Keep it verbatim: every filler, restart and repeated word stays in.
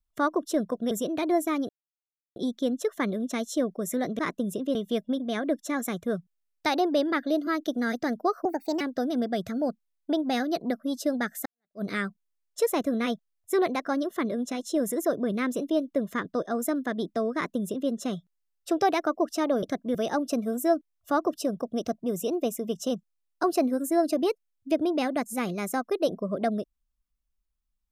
Phó Cục trưởng Cục Nghệ diễn đã đưa ra những ý kiến trước phản ứng trái chiều của dư luận về tình diễn viên về việc Minh Béo được trao giải thưởng. Tại đêm bế mạc Liên hoan kịch nói toàn quốc khu vực phía Nam tối ngày mười bảy tháng một, Minh Béo nhận được huy chương bạc sau ồn ào. Trước giải thưởng này, dư luận đã có những phản ứng trái chiều dữ dội bởi nam diễn viên từng phạm tội ấu dâm và bị tố gạ tình diễn viên trẻ. Chúng tôi đã có cuộc trao đổi nghệ thuật biểu với ông Trần Hướng Dương, Phó Cục trưởng Cục Nghệ thuật biểu diễn về sự việc trên. Ông Trần Hướng Dương cho biết, việc Minh Béo đoạt giải là do quyết định của Hội đồng Nghệ